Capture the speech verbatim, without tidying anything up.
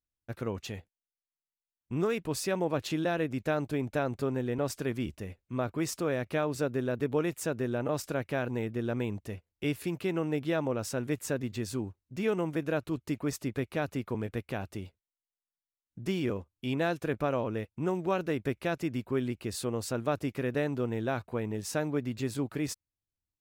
La croce. Noi possiamo vacillare di tanto in tanto nelle nostre vite, ma questo è a causa della debolezza della nostra carne e della mente, e finché non neghiamo la salvezza di Gesù, Dio non vedrà tutti questi peccati come peccati. Dio, in altre parole, non guarda i peccati di quelli che sono salvati credendo nell'acqua e nel sangue di Gesù Cristo.